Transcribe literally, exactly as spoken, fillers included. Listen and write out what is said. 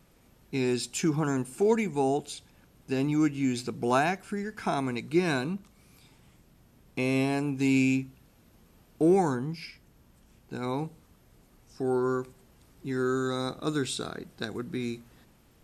is two hundred forty volts, then you would use the black for your common again, and the orange, though, for your uh, other side. That would be